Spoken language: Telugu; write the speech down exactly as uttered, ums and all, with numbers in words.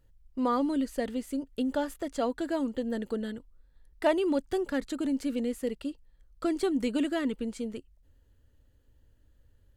మామూలు సర్వీసింగ్ ఇంకాస్త చౌకగా ఉంటుందనుకున్నాను, కానీ మొత్తం ఖర్చు గురించి వినేసరికి కొంచెం దిగులుగా అనిపించింది.